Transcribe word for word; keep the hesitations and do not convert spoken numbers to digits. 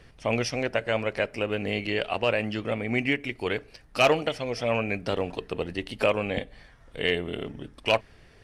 সঙ্গে সঙ্গে তাকে আমরা ক্যাথ ল্যাবে নিয়ে গিয়ে আবার অ্যানজিওগ্রাম ইমিডিয়েটলি করে কারণটা সঙ্গে সঙ্গে আমরা নির্ধারণ করতে পারি যে কী কারণে ক্লট